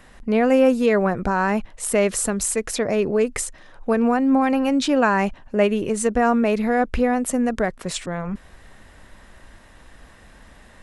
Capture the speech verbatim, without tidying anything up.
Nearly a year went by, save some six or eight weeks, when one morning in July, Lady Isabel made her appearance in the breakfast room.